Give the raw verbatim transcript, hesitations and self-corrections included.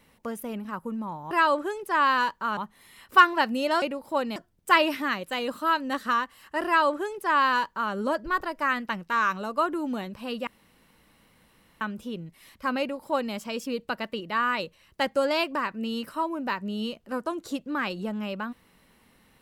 เปอร์เซ็นต์ค่ะคุณหมอเราเพิ่งจะเอ่อฟังแบบนี้แล้วทุกคนเนี่ยใจหายใจคว่ำนะคะเราเพิ่งจะเอ่อลดมาตรการต่างๆแล้วก็ดูเหมือนพยายามทำถิ่นทำให้ทุกคนเนี่ยใช้ชีวิตปกติได้แต่ตัวเลขแบบนี้ข้อมูลแบบนี้เราต้องคิดใหม่ยังไงบ้าง